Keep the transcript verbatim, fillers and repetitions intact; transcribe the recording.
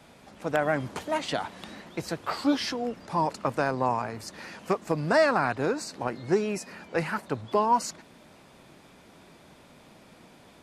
for their own pleasure. It's a crucial part of their lives. For, for male adders, like these, they have to bask